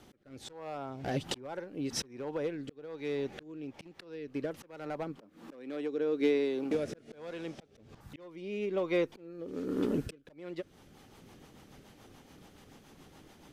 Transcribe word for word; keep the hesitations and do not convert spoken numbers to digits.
Alcanzó a, a esquivar y se tiró para él. Yo creo que tuvo un instinto de tirarse para la pampa. Y no, yo creo que iba a ser peor el impacto. Yo vi lo que, lo, que el camión ya...